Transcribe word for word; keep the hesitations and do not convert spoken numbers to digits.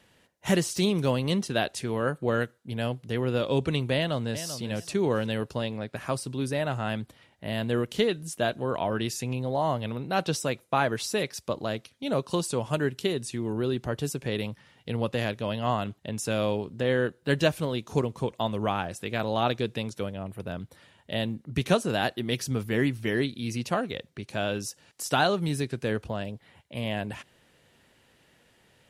head of steam going into that tour where, you know, they were the opening band on this, band on you know, this. tour, and they were playing like the House of Blues Anaheim, and there were kids that were already singing along, and not just like five or six, but like, you know, close to a hundred kids who were really participating in what they had going on. And so they're, they're definitely quote unquote on the rise. They got a lot of good things going on for them. And because of that, it makes them a very, very easy target, because style of music that they're playing and